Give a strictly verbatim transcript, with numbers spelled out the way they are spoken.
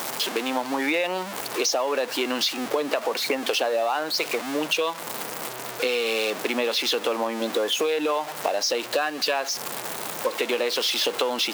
venimos muy bien, esa obra tiene un cincuenta por ciento ya de avance, que es mucho. Eh, primero se hizo todo el movimiento de suelo para seis canchas, posterior a eso se hizo todo un sistema